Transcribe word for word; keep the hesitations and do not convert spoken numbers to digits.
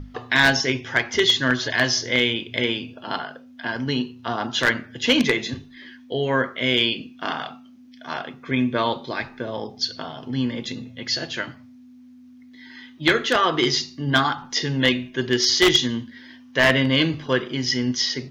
as a practitioner, as a a, uh, a lean, uh, I'm sorry, a change agent, or a uh, uh, green belt, black belt, uh, lean agent, et cetera. Your job is not to make the decision that an input is insignificant.